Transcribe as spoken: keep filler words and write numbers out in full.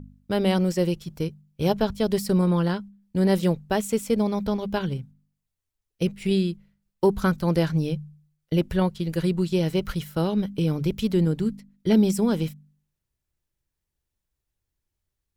Ma mère nous avait quittés, et à partir de ce moment-là, nous n'avions pas cessé d'en entendre parler. Et puis, au printemps dernier, les plans qu'il gribouillait avaient pris forme, et en dépit de nos doutes, la maison avait